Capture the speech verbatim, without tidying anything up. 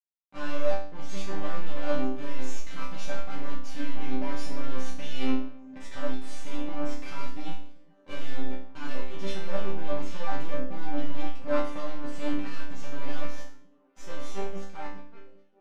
I was seeing one of this coffee shop I went to in Barcelona, Spain. It's called Satan's Coffee. And uh, it just reminded me of this whole idea of being unique, not following the same path as everyone else. So Satan's Coffee.